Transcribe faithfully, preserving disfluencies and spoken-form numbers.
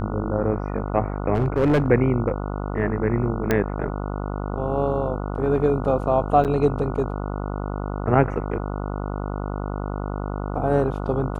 ولا روسيا صح. طب ممكن اقول لك بنين بقى، يعني بنين وبنات فاهم. اه انت كده كده انت صعبت علينا جدا كده. انا هكسب كده. عارف. طب انت